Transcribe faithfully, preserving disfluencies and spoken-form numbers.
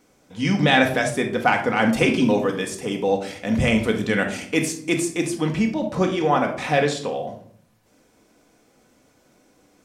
You manifested the fact that I'm taking over this table and paying for the dinner. It's, it's, it's when people put you on a pedestal